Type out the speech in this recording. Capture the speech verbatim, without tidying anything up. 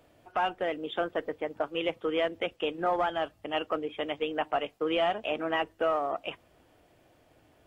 Parte del millón setecientos mil estudiantes que no van a tener condiciones dignas para estudiar en un acto